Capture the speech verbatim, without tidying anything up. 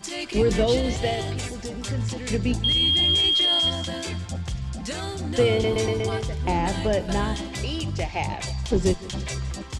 were those that people didn't consider to be fit to have, but not need to have positions.